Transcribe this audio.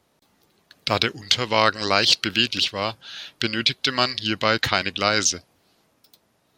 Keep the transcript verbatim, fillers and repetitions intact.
Da der Unterwagen leicht beweglich war, benötigte man hierbei keine Gleise.